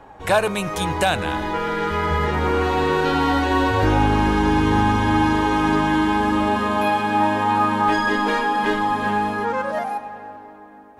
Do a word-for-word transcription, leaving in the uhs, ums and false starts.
Carmen Quintana.